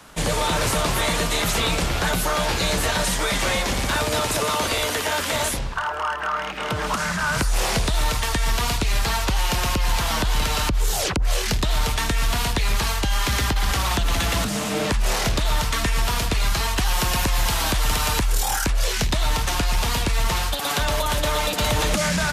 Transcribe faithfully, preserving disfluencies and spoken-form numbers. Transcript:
The world is open to deep sea. I'm from in the sweet dream. I'm not alone in the darkness. I wanna know you in the warehouse.